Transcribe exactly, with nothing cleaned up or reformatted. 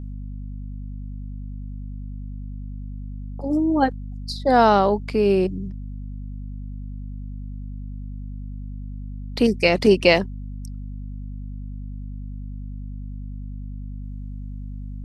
ओह! अच्छा, ओके। ठीक है, ठीक है।